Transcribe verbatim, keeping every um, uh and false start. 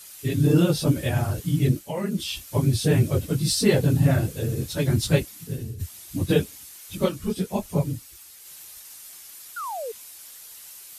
ledere, som er i en orange-organisering, og, og de ser den her øh, tre gange tre øh, model, så går det pludselig op for dem.